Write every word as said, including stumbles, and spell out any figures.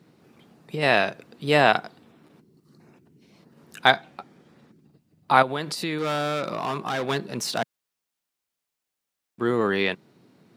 Yeah, yeah. I I went to uh um, I went and st- brewery and